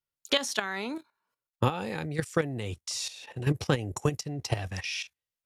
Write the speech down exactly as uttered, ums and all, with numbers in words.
Guest starring. Hi, I'm your friend Nate, and I'm playing Quentin Tavish.